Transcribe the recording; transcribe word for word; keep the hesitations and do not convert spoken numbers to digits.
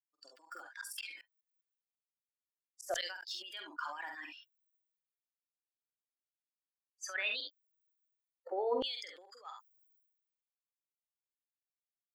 と僕は助ける。それが君でも変わらない。それに、こう見えて僕は